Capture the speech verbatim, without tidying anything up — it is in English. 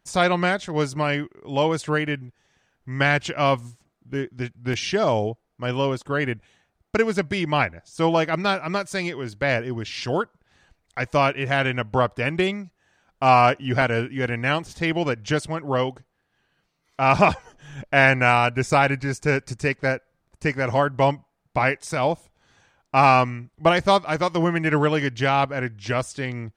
title match was my lowest rated match of the, the, the show, my lowest graded, but it was a B minus. So like, I'm not, I'm not saying it was bad. It was short. I thought it had an abrupt ending. Uh, you had a, you had an announce table that just went rogue, uh, and, uh, decided just to, to take that, take that hard bump by itself. Um, but I thought, I thought the women did a really good job at adjusting